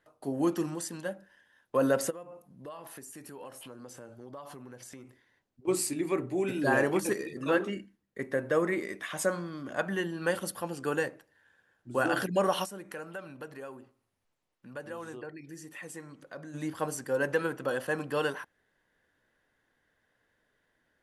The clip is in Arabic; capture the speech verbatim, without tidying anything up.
قوته الموسم ده، ولا بسبب ضعف السيتي وارسنال مثلا وضعف المنافسين؟ بص انت ليفربول يعني بص كده كده قوي. دلوقتي، انت الدوري اتحسم قبل ما يخلص بخمس جولات، واخر بالظبط. مره حصل الكلام ده من بدري قوي. من بدري قوي ان الدوري بالظبط. الانجليزي يتحسم قبل ليه بخمس جولات، دايما بتبقى فاهم الجوله